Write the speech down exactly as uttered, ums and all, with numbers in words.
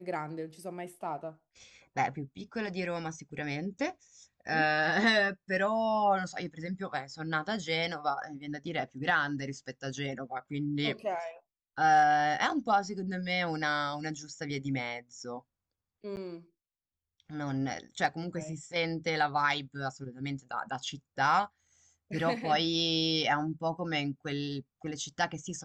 grande, non ci sono mai stata. Beh, più piccola di Roma sicuramente, Mm? eh, però non so, io per esempio, beh, sono nata a Genova e mi viene da dire è più grande rispetto a Genova, quindi Ok. eh, è un po' secondo me una, una giusta via di mezzo. Mm, Non- cioè comunque si ok. sente la vibe assolutamente da, da città, però poi è un po' come in quel- quelle città che sì,